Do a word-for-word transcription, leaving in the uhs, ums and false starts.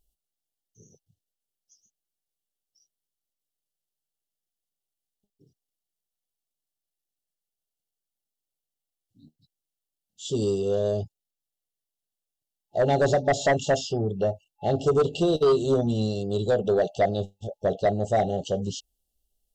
Sì, eh, è una cosa abbastanza assurda, anche perché io mi, mi ricordo qualche anno, qualche anno fa, no, ci avvicinavamo